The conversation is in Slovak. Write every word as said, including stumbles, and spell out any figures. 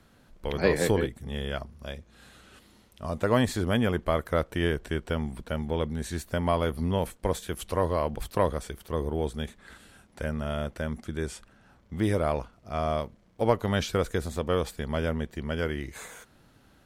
Povedal hej, Sulík, hej, nie ja. Hej. A tak oni si zmenili párkrát tie, tie, ten, ten volebný systém, ale v, no, proste v troch, alebo v troch asi, v troch rôznych ten, ten Fidesz vyhral. A opakujem ešte raz, keď som sa bavil s tými Maďarmi, tí Maďari